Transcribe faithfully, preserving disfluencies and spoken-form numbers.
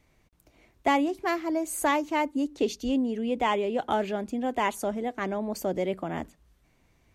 در یک مرحله سعی کرد یک کشتی نیروی دریایی آرژانتین را در ساحل غنا مصادره کند.